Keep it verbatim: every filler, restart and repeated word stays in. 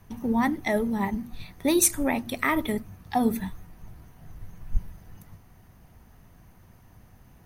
one oh one. Please correct your attitude. Over.